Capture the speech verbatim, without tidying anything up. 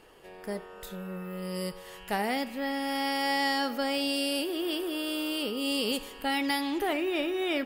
கற்று கரவை கணங்கள்